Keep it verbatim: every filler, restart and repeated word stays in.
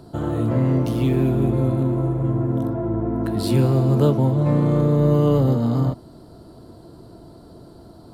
Find you, 'cause you're the one.